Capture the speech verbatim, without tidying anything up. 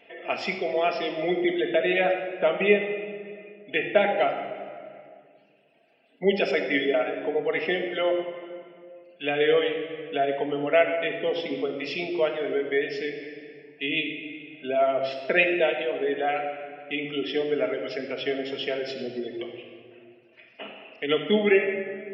así como hace múltiples tareas, también destaca muchas actividades, como por ejemplo la de hoy, la de conmemorar estos cincuenta y cinco años del B P S y los treinta años de la inclusión de las representaciones sociales en los directorios. En octubre